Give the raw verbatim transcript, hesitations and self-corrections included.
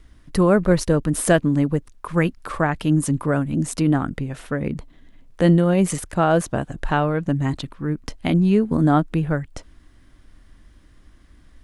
Door burst open suddenly with great crackings and groanings. Do not be afraid. The noise is caused by the power of the magic root, and you will not be hurt.